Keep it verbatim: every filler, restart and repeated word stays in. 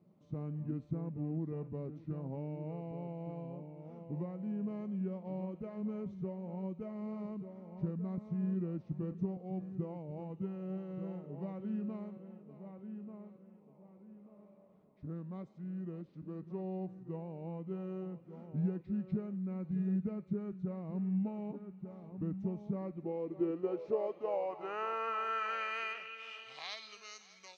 سنگ صبور بچه ها، ولی من یه آدم سادم که مسیرش به تو افتاده، ولی من ولی من که مسیرش به تو افتاده. یکی که ندیدت اما به تو صد بار دلشو داده.